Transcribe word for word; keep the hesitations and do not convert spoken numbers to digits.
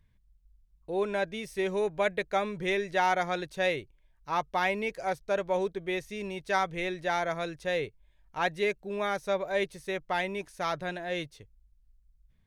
ओ नदी सेहो बड्ड कम भेल जा रहल छै आ पानिक स्तर बहुत बेसी नीचाँ भेल जा रहल छै आ जे कुआँसभ अछि से पानिक साधन अछि।